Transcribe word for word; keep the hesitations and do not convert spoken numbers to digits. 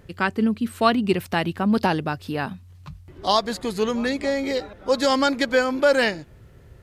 कातिलों की फौरी गिरफ्तारी का मुतालबा किया। आप इसको जुल्म नहीं कहेंगे? वो जो अमन के पैगंबर हैं,